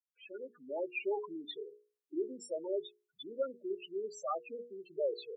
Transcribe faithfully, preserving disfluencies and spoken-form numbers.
ક્ષણિક મોજ શોખની છે એવી સમજ જીવન કૂચનું સાચું પીઠબળ છે.